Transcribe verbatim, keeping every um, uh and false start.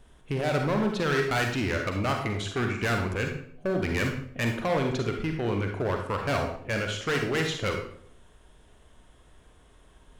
He had a momentary idea of knocking Scrooge down with it, holding him, and calling to the people in the court for help and a straight waistcoat.